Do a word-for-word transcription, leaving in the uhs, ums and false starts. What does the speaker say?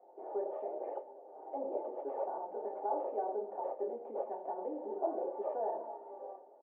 for a change. And yet it's the sound of the Klaus-Jahren custom in Küsnacht am Rigi on May the third.